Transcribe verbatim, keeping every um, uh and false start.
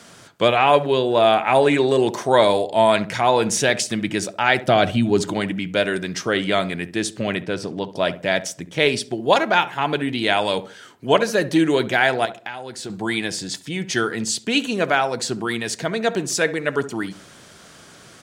But I will. Uh, I'll eat a little crow on Collin Sexton because I thought he was going to be better than Trae Young, and at this point, it doesn't look like that's the case. But what about Hamidou Diallo? What does that do to a guy like Alex Abrines' future? And speaking of Alex Abrines, coming up in segment number three,